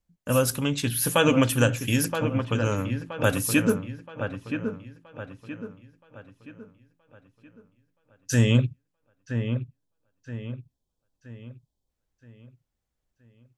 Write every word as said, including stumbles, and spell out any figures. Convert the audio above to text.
É basicamente isso. Você faz É alguma atividade basicamente isso. Você física, faz alguma alguma atividade coisa física, faz alguma coisa parecida? parecida, parecida, parecida, parecida, parecida? Sim. Sim, sim, sim, sim, sim.